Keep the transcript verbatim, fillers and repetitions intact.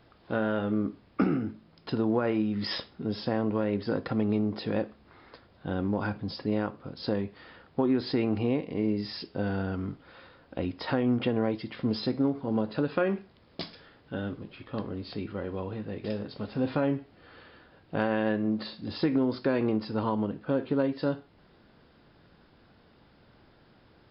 um, to the waves, the sound waves that are coming into it, um, what happens to the output. So what you're seeing here is um, a tone generated from a signal on my telephone, um, which you can't really see very well here. There you go, that's my telephone, and the signal's going into the harmonic percolator.